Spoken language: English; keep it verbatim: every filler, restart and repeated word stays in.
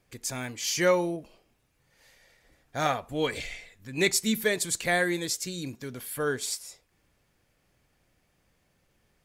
Good time show. Ah, boy. The Knicks defense was carrying this team through the first